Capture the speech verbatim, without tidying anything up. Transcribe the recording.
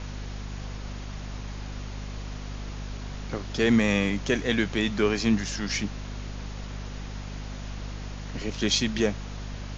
Ok, mais quel est le pays d'origine du sushi? Réfléchis bien.